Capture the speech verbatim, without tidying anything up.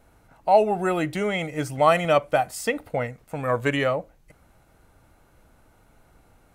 All we're really doing is lining up that sync point from our video